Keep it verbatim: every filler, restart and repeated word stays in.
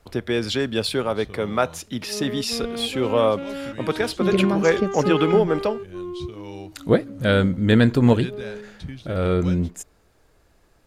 T P S G, bien sûr, avec euh, Matt Ilsevis sur euh, un podcast. Peut-être tu pourrais en dire deux mots en même temps. Ouais, euh, Memento Mori. Euh,